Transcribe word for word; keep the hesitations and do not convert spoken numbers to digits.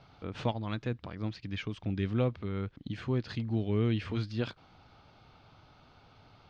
euh, fort dans la tête. Par exemple, c'est des choses qu'on développe. Euh, il faut être rigoureux, il faut se dire